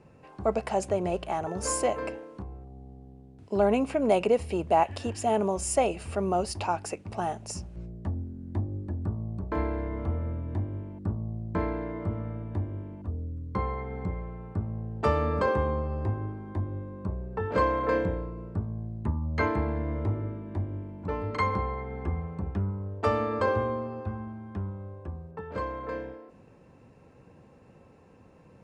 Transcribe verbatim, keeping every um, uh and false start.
or because they make animals sick. Learning from negative feedback keeps animals safe from most toxic plants.